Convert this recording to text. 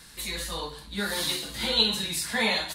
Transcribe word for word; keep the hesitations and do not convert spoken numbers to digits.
here, so you're gonna get the pains of these cramps.